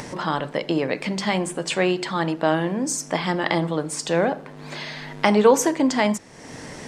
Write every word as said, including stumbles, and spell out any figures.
part of the ear. It contains the three tiny bones, the hammer, anvil and stirrup, and it also contains